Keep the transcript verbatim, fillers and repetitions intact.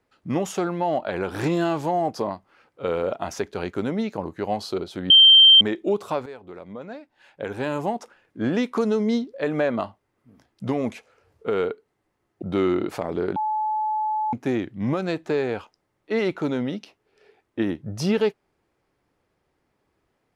non seulement elle réinvente euh, un secteur économique, en l'occurrence celui, mais au travers de la monnaie, elle réinvente l'économie elle-même. Donc, euh, de, enfin, le, la monétaire et économique est directement